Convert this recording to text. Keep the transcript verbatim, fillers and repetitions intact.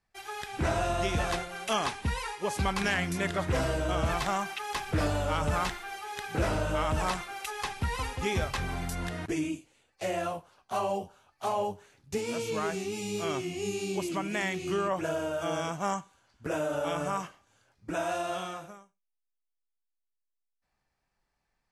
Yeah, uh, what's my name, nigga? Uh-huh, uh-huh, uh-huh, yeah. B L O O D. That's right, uh, what's my name, girl? Uh-huh, blood, uh-huh, blood.